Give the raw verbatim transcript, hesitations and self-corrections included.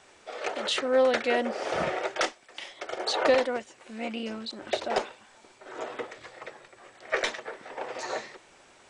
It's really good. It's good with videos and stuff.